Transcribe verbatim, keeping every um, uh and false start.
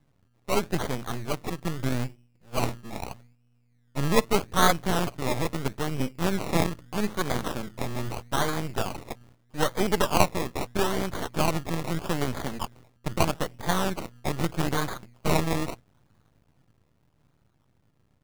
focusing on what you can do right now. And with this podcast, we're hoping to bring you intense information and inspiring guests who are able to offer experience, strategies, and solutions to benefit parents, educators, families,